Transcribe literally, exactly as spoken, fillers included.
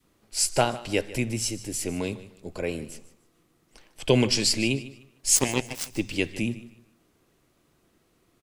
ста п'ятдесяти семи українців, в тому числі сімдесят п'ять